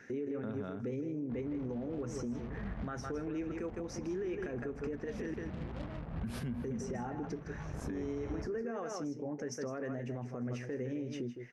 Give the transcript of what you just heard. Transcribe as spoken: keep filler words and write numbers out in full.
Ele é um uhum. livro bem, bem longo, assim, mas foi um livro que eu consegui ler, cara, que eu fiquei até feliz. Tem esse hábito. Sim. E muito legal, assim, conta a história, né, de uma forma diferente.